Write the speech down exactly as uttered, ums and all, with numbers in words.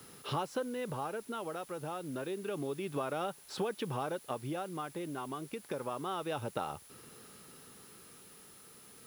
હાસનને ભારતના વડાપ્રધાન નરેન્દ્ર મોદી દ્વારા સ્વચ્છ ભારત અભિયાન માટે નામાંકિત કરવામાં આવ્યા હતા.